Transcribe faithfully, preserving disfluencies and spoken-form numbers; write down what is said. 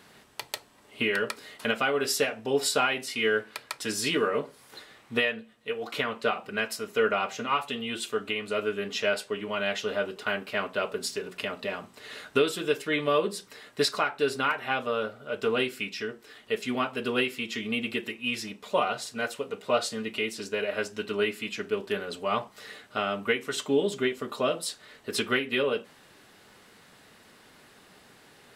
here, and if I were to set both sides here to zero, then it will count up, and that's the third option, often used for games other than chess where you want to actually have the time count up instead of count down. Those are the three modes. This clock does not have a, a delay feature. If you want the delay feature, you need to get the Easy Plus, and that's what the plus indicates, is that it has the delay feature built in as well. Um, great for schools, great for clubs. It's a great deal. It